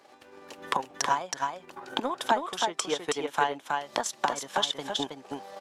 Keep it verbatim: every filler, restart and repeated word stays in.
Punkt drei. Notfallkuscheltier für den Fall, dass beide verschwinden.